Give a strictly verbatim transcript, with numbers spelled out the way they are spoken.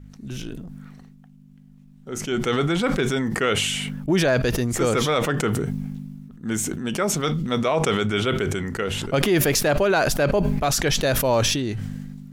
Je... Parce que t'avais déjà pété une coche. Oui, j'avais pété une ça, coche. C'était pas la fois que t'as pété. Mais, mais quand ça fait te mettre dehors, t'avais déjà pété une coche. Là. Ok, fait que c'était pas, la... c'était pas parce que j'étais fâché.